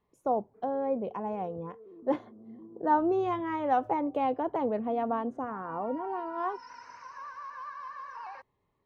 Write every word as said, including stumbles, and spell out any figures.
ศพเอยหรืออะไรอย่างเงี้ยแล้วแล้วมียังไงแล้วแฟนแกก็แต่งเป็นพยาบาลสาวน่ารัก